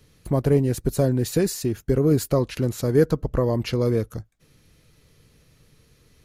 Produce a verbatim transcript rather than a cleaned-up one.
рассмотрения специальной сессии впервые стал член Совета по правам человека.